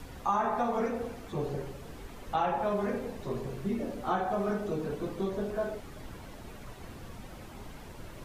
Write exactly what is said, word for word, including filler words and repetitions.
आठ का वर्ग चौसठ, आठ का वर्ग चौसठ, ठीक है, आठ का वर्ग चौसठ, तो चौसठ का